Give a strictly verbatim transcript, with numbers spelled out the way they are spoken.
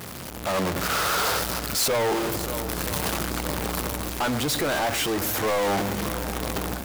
Um, so I'm just going to actually throw